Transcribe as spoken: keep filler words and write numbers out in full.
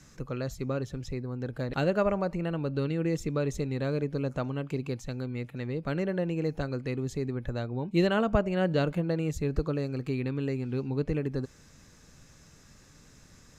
கொள்ள சிபாரிசும் செய்து வந்திருக்காரு. அதுக்கப்புறம் பார்த்தீங்கன்னா நம்ம தோனியுடைய சிபாரிசை நிராகரித்துள்ள தமிழ்நாடு கிரிக்கெட் சங்கம் ஏற்கனவே பன்னிரண்டு அணிகளை தாங்கள் தேர்வு செய்து விட்டதாகவும் இதனால பார்த்தீங்கன்னா ஜார்க்கண்ட் அணியை சேர்த்துக்கொள்ள எங்களுக்கு இடமில்லை என்று முகத்தில் அடித்தது